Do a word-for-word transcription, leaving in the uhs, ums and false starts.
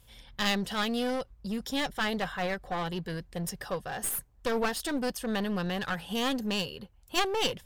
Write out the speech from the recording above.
I'm telling you, you can't find a higher quality boot than Tecovas. Their Western boots for men and women are handmade. Handmade